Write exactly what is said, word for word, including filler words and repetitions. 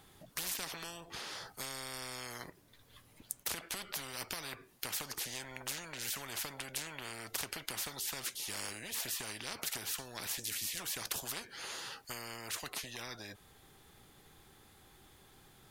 bizarrement euh, très peu de, à part les personnes qui aiment Dune, justement les fans de Dune, euh, très peu de personnes savent qu'il y a eu ces séries-là, parce qu'elles sont assez difficiles aussi à retrouver. Euh, je crois qu'il y a des